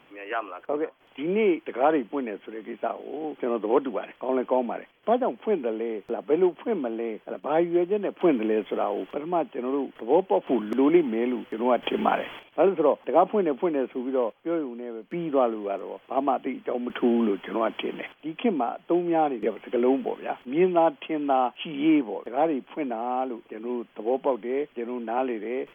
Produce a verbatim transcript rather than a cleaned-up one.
မြန်ရမလားဟုတ်ကဲ့ဒီနေ့တကားတွေပွင့်နေဆိုတဲ့ကိစ္စကိုကျွန်တော်သဘောတူပါတယ်ကောင်းလဲကောင်းပါတယ်ဘာကြောင့်ဖွင့်တယ်လဲဘယ်လိုဖွင့်မလဲဘာရွယ်ချက်နဲ့ဖွင့်တယ်လဲဆိုတာကိုပထမကျွန်တော်တို့သဘောပေါက်ဖို့လိုလိမ့်မယ်လို့ကျွန်တော်ကထင်ပါတယ်ဘာလို့ဆိုတော့တကားဖွင့်နေဖွင့်နေဆိုပြီးတော့ပြောရုံနဲ့ပဲပြီးသွားလို့ကတော့ဘာမှသိအကြောင်းမထူးလို့ကျွန်တော်ကထင်တယ်ဒီခေတ်မှာအသုံးများနေတဲ့စကားလုံးပေါ့ဗျာမြင်သာထင်သာရှိရေးပေါ့တကားတွေဖွင့်တာလို့ကျွန်တော်သဘောပေါက်တယ်ကျွန်တော်နားလေတယ်